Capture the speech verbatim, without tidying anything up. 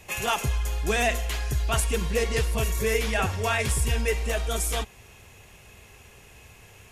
Rap, ouais, parce que m'blé défendre pays, à voir ici, mettre tête ensemble.